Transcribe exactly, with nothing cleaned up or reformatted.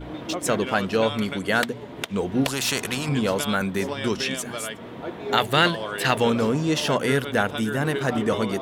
صد و پنجاه میگوید نبوغ شعری نیازمند دو چیز است. اول، توانایی شاعر در دیدن پدیده‌های